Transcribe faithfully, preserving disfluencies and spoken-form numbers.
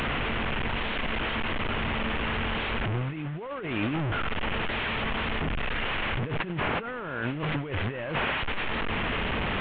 The worry, the concern with this